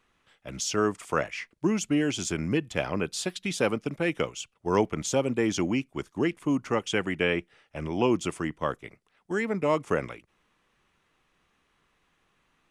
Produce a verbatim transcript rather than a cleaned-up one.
and served fresh. Brews Beers is in Midtown at sixty-seventh and Pecos. We're open seven days a week with great food trucks every day and loads of free parking. We're even dog-friendly.